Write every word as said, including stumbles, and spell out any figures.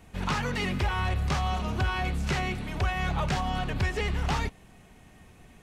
I don't need a guide, follow lights, take me where I wanna visit.